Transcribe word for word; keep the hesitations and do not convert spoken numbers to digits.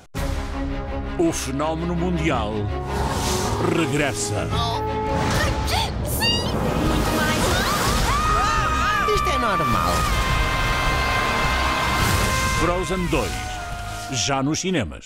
O fenómeno mundial regressa. Sim! Muito mais. Isto é normal. Frozen dois, já nos cinemas.